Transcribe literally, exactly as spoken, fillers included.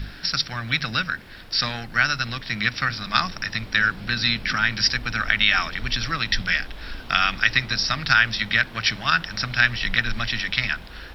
is for, and we delivered. So rather than looking gift horse in the mouth, I think they're busy trying to stick with their ideology, which is really too bad. Um, I think that sometimes you get what you want, and sometimes you get as much as you can.